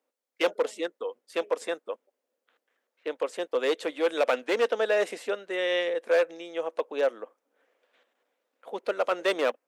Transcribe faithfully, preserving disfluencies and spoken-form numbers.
cien por ciento, cien por ciento. cien por ciento. De hecho, yo en la pandemia tomé la decisión de traer niños para cuidarlos. Justo en la pandemia,